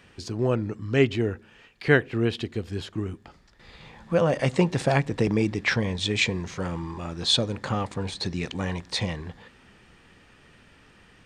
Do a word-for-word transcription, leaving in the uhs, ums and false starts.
is the one major characteristic of this group? Well, I, I think the fact that they made the transition from uh, the Southern Conference to the Atlantic ten